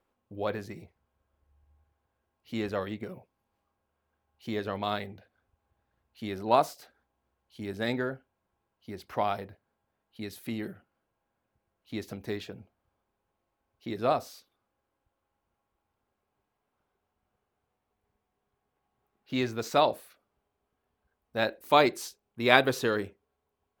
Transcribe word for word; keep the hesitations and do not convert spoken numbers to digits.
What is he? He is our ego. He is our mind. He is lust. He is anger. He is pride. He is fear. He is temptation. He is us. He is the self that fights the adversary